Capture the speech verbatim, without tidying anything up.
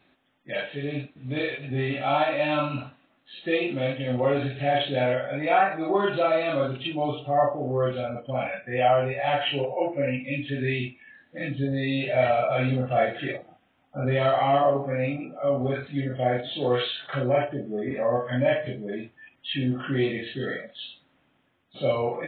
Yes, it is the, the I am statement and what is attached to that. Are, the, I, the words I am are the two most powerful words on the planet. They are the actual opening into the into the uh, a unified field. Uh, they are our opening uh, with unified source collectively or connectively to create experience. So